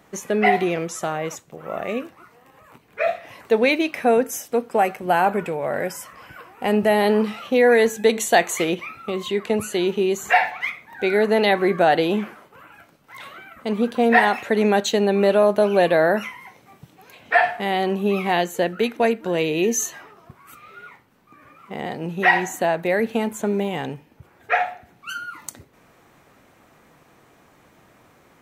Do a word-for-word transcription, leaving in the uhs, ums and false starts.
This is the medium-sized boy. The wavy coats look like Labradors. And then here is Big Sexy. As you can see, he's bigger than everybody. And he came out pretty much in the middle of the litter. And he has a big white blaze. And he's a very handsome man.